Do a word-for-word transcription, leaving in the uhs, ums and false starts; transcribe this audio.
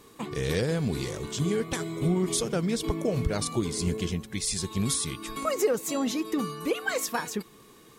É, mulher, o dinheiro tá curto, só dá mesmo pra comprar as coisinhas que a gente precisa aqui no sítio. Pois eu sei um jeito bem mais fácil.